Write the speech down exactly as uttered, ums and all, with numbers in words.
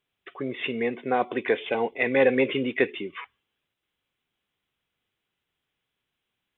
de conhecimento na aplicação é meramente indicativo.